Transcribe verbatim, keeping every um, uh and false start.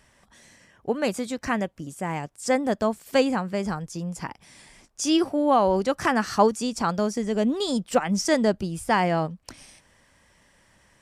我每次去看的比赛啊，真的都非常非常精彩，几乎哦，我就看了好几场都是这个逆转胜的比赛哦。